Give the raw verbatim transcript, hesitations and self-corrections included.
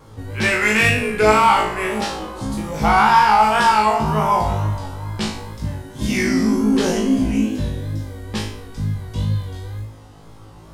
living in darkness to hide our wrong. You and me.